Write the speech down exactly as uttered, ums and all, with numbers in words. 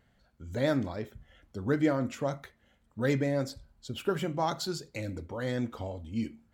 van life, the Rivian truck, Ray-Bans, subscription boxes, and the brand called you.